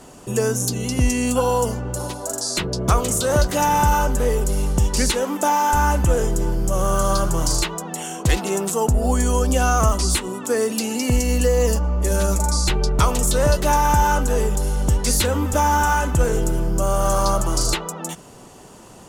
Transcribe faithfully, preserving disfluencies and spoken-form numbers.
Lesiko angisekhambeni ngisempandweni mama endizobuya unyaka usuphelile yeah angisekhambeni ngisempandweni mama